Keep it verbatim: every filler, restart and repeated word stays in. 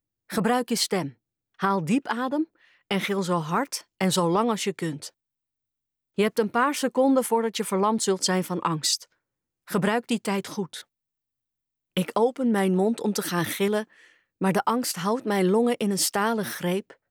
Gebruik je stem. Haal diep adem en gil zo hard en zo lang als je kunt. Je hebt een paar seconden voordat je verlamd zult zijn van angst. Gebruik die tijd goed. Ik open mijn mond om te gaan gillen, maar de angst houdt mijn longen in een stalen greep